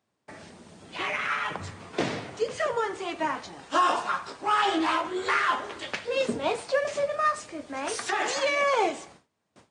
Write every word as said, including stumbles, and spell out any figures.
Get out! Did someone say badger? Oh, for crying out loud! Please, miss, do you want to see the mask we've made? Yes!